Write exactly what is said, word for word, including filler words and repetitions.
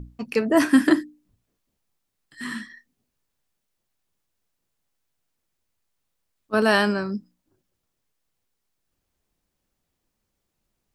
الكبدة. ولا انا.